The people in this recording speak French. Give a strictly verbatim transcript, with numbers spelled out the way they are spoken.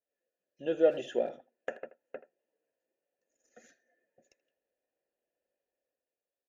neuf heures du soir.